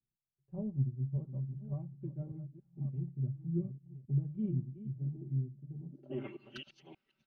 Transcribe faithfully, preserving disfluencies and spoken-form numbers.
Tausende sind heute auf die Straße gegangen, um entweder für oder gegen die Homo-Ehe zu demonstrieren.